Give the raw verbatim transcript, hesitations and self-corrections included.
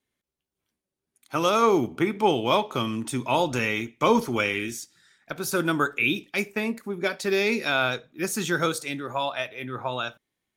Hello, people. Welcome to All Day, Both Ways, episode number eight, I think we've got today. Uh, this is your host, Andrew Hall, at Andrew Hall F.